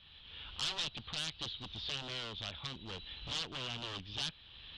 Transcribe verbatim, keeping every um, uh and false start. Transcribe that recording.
I like to practice with the same arrows I hunt with. That way I know exactly